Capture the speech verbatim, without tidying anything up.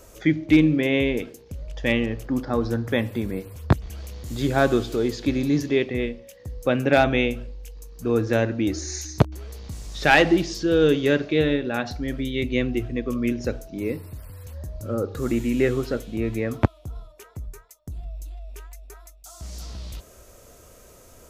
Fifteen मई two thousand twenty में। जी हाँ दोस्तों, इसकी रिलीज़ डेट है पंद्रह मई दो हज़ार बीस। शायद इस ईयर के लास्ट में भी ये गेम देखने को मिल सकती है, थोड़ी डिले हो सकती है गेम।